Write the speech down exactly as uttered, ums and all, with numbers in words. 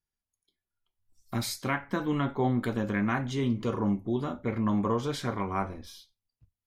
Es tracta d'una conca de drenatge interrompuda per nombroses serralades.